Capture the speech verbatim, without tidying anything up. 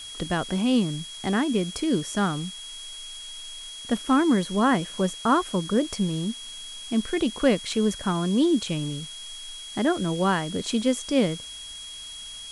about the haying, and I did too, some. The farmer's wife was awful good to me, and pretty quick she was calling me Jamie. I don't know why, but she just did.